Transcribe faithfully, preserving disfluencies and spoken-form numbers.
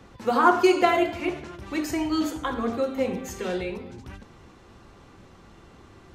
वहाब की एक direct hit, quick singles are not your thing Stirling.